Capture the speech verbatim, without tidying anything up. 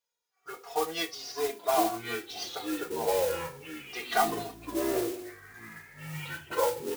Le premier disait bah, exactement des carottes.